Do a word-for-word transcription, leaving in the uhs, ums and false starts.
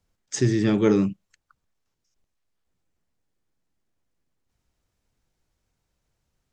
Sí, sí, sí, me acuerdo.